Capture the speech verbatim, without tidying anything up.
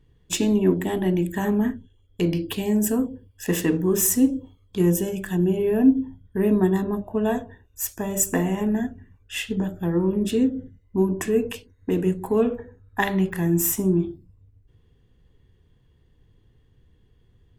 nchini Uganda ni kama Eddy Kenzo, Fefebusi, Jose Chameleone, Rema Namakula, Spice Diana, Shiba Karungi, Mudrik, Bebe Cool, Anne Kansimi.